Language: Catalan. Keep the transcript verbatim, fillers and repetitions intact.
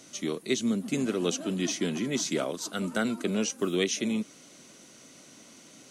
és mantindre les condicions inicials en tant que no es produeixin